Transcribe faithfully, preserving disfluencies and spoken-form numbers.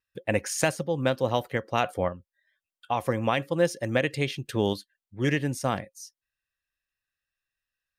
an accessible mental health care platform offering mindfulness and meditation tools rooted in science.